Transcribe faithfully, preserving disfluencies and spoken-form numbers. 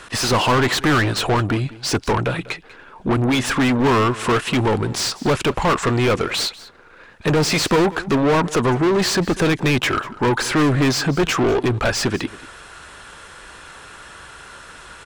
"This is a hard experience, Hornby," said Thorndyke, when we three were, for a few moments, left apart from the others. And as he spoke, the warmth of a really sympathetic nature broke through his habitual impassivity.